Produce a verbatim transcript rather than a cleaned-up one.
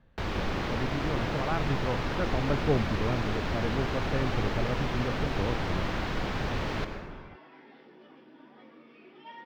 La decisione, insomma, l'arbitro certo ha un bel compito, eh, deve stare molto attento, perché alla fine sugli occhi addosso.